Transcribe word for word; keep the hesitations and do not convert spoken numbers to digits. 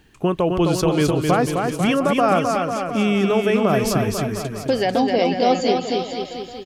Quanto a oposição mesmo faz, vinham da base. E não vem mais. Pois é, não vem. Então, assim,